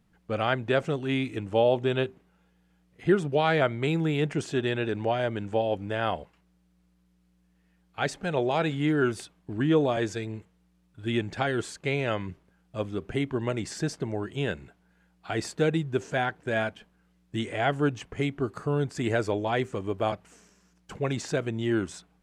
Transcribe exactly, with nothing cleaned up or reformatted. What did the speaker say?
but I'm definitely involved in it. Here's why I'm mainly interested in it and why I'm involved now. I spent a lot of years realizing the entire scam of the paper money system we're in. I studied the fact that the average paper currency has a life of about twenty-seven years